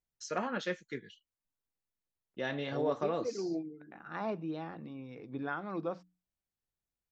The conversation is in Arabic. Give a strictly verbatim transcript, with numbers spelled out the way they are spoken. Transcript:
الصراحة أنا شايفه كبر، يعني هو هو كبر خلاص. وعادي يعني، باللي عمله ده